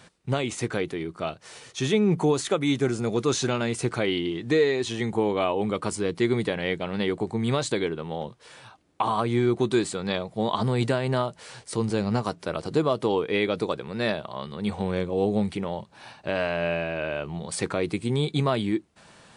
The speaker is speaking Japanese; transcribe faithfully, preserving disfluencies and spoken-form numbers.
ない世界というか、主人公しかビートルズのことを知らない世界で主人公が音楽活動やっていくみたいな映画のね予告見ましたけれども、ああいうことですよね。このあの偉大な存在がなかったら、例えばあと映画とかでもね、あの日本映画黄金期の、えー、もう世界的に今言う